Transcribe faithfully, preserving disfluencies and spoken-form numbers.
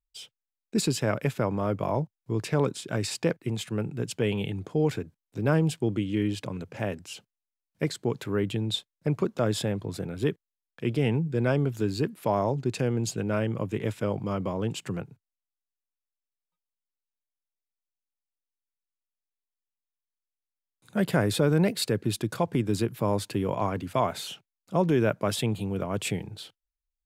This is how F L Mobile will tell it's a stepped instrument that's being imported. The names will be used on the pads. Export to regions and put those samples in a zip. Again, the name of the zip file determines the name of the F L Mobile instrument. Okay, so the next step is to copy the zip files to your iDevice. I'll do that by syncing with iTunes.